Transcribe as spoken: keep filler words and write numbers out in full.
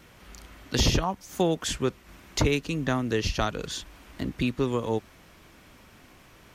The shop folks were taking down their shutters, and people were opening.